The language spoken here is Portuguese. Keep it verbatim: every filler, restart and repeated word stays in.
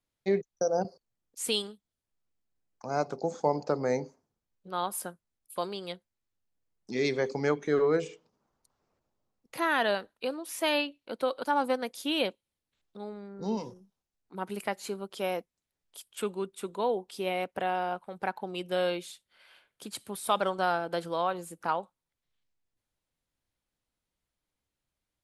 Meio-dia, né? Sim. Ah, tô com fome também. Nossa, fominha. E aí, vai comer o que hoje? Cara, eu não sei. Eu tô, eu tava vendo aqui Hum, um, um aplicativo que é Too Good To Go, que é pra comprar comidas que, tipo, sobram da- das lojas e tal.